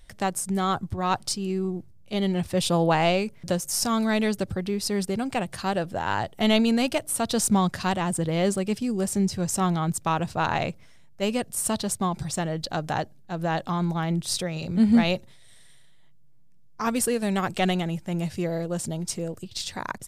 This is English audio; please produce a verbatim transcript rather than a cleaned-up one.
that's not brought to you in an official way. The songwriters, the producers, they don't get a cut of that. And I mean, they get such a small cut as it is. Like if you listen to a song on Spotify, they get such a small percentage of that of that online stream, mm-hmm. right? Obviously, they're not getting anything if you're listening to a leaked track.